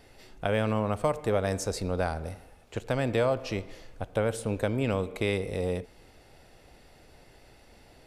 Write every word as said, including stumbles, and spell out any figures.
avevano una forte valenza sinodale. Certamente oggi, attraverso un cammino che eh,